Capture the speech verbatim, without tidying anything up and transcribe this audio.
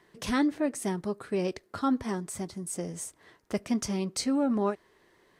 You can, for example, create compound sentences that contain two or more